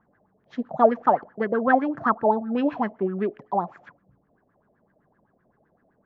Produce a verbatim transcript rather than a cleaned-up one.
She qualified that the wedding couple may have been ripped off.